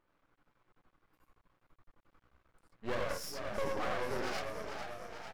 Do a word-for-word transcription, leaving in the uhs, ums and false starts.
Yes, but why